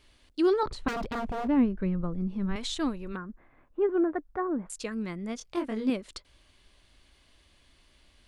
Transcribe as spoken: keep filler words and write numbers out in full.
You will not find anything very agreeable in him, I assure you, ma'am. He is one of the dullest young men that ever lived."